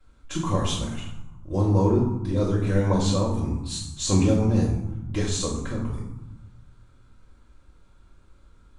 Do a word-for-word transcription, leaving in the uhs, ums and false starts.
Two cars smashed. One loaded, the other carrying myself and some young men, guests of the company.